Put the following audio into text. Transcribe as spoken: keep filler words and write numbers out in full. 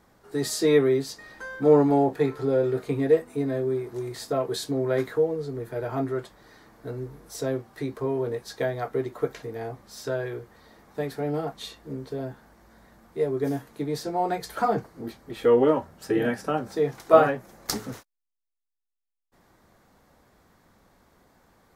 this series, more and more people are looking at it. You know, we, we start with small acorns and we've had a hundred and so people, and it's going up really quickly now. So thanks very much, and uh, yeah, we're going to give you some more next time. We sure will. See you yeah. next time. See you. Bye. Bye.